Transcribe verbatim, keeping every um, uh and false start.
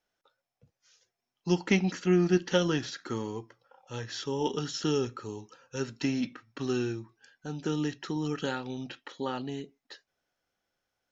Looking through the telescope, I saw a circle of deep blue and a little round planet.